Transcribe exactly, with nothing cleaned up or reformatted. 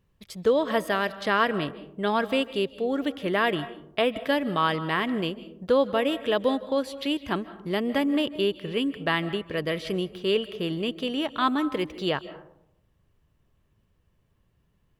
दो हजार चार में नॉर्वे के पूर्व खिलाड़ी एडगर मालमैन ने दो बड़े क्लबों को स्ट्रीथम, लंदन में एक रिंक बैंडी प्रदर्शनी खेल खेलने के लिए आमंत्रित किया।